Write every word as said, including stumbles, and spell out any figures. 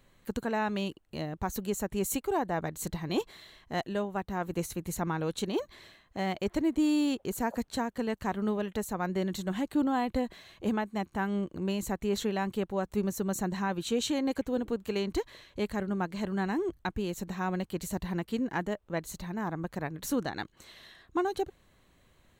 එකතු කළා මේ පසුගිය සතියේ සිකුරාදා වැඩසටහනේ ලෝ වටා විදේශ විති සමාලෝචනයෙන්. එතනදී සාකච්ඡා කළ කරුණු වලට සවන් දෙන්නට නොහැකි වුණු අයට එහෙමත් නැත්නම් මේ සතියේ ශ්‍රී ලාංකේය පුවත් විමසුම සඳහා විශේෂයෙන් එකතු වන පුද්ගලයන්ට ඒ කරුණු මගහැරුණා නම් අපි ඒ සඳහා වන කෙටි සටහනකින් අද වැඩසටහන ආරම්භ කරන්නට සූදානම්. මනෝජ